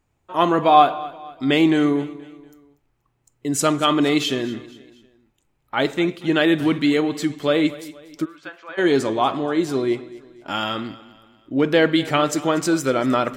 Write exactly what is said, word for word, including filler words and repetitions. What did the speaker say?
Amrabat, Mainoo, in some combination, I think United would be able to play through central areas a lot more easily. Um, would there be consequences that I'm not